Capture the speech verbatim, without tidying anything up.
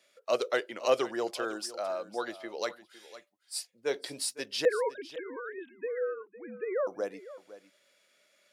other, you know, other realtors, uh, mortgage people, like the, the, the, the, the, the, the, the, the, the, the, the, the, the, the, the, the, the, the, the, the, the, the, the, the, the, the, the,